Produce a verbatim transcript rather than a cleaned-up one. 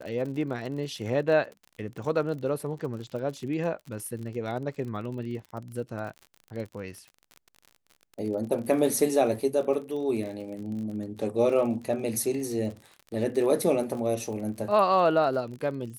الأيام دي، مع إن الشهادة اللي بتاخدها من الدراسة ممكن ما تشتغلش بيها، بس إنك يبقى عندك المعلومة دي في حد ذاتها حاجة كويسة. ايوه، انت مكمل سيلز على كده برضو يعني، من من تجارة مكمل سيلز لغاية دلوقتي، ولا انت مغير شغلانتك؟ اه اه لا لا مكمل